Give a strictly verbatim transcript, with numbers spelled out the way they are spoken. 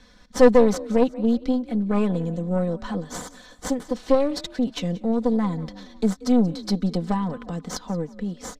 So there is great weeping and wailing in the royal palace, since the fairest creature in all the land is doomed to be devoured by this horrid beast.